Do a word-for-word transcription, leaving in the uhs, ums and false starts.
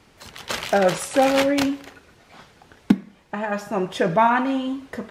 of celery. I have some Chobani